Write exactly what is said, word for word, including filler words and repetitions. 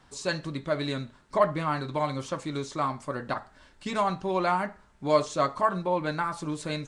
sent to the pavilion, caught behind the bowling of Shafiul Islam for a duck. Kieron Pollard was uh, caught on ball when Nasser Hussain